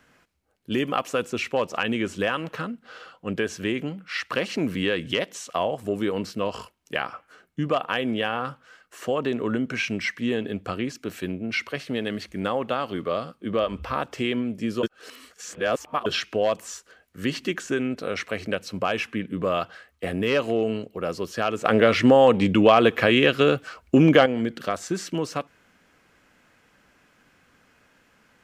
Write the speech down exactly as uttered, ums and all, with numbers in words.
Leben abseits des Sports einiges lernen kann. Und deswegen sprechen wir jetzt auch, wo wir uns noch ja, über ein Jahr vor den Olympischen Spielen in Paris befinden, sprechen wir nämlich genau darüber, über ein paar Themen, die so des Sports wichtig sind, äh, sprechen da zum Beispiel über Ernährung oder soziales Engagement, die duale Karriere, Umgang mit Rassismus hat